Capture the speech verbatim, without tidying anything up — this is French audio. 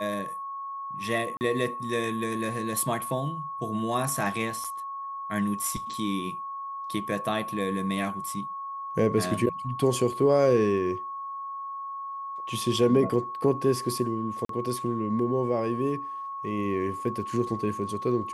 Euh, j'ai, le, le, le, le, le, le smartphone, pour moi, ça reste un outil qui est, qui est peut-être le, le meilleur outil. Ouais, parce que Euh, tu as tout le temps sur toi et tu sais jamais quand, quand est-ce que c'est le, enfin, quand est-ce que le moment va arriver. Et en fait, tu as toujours ton téléphone sur toi, donc